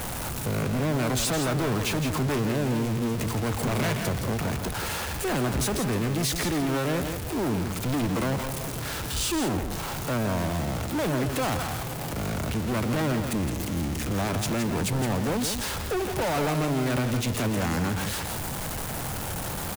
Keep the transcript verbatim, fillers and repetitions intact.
eh, di nome Rossella Dolce, dico bene, dico qualcuno corretto, corretto, e hanno pensato bene di scrivere un libro su eh, le novità riguardanti i large language models, un po' alla maniera digitaliana.